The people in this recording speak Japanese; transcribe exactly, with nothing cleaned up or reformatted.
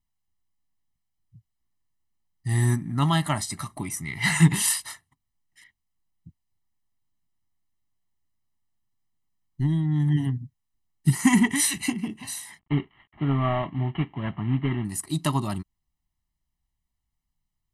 えー、名前からしてかっこいいですね。うーん。え、それはもう結構やっぱ似てるんですか？行ったことあります？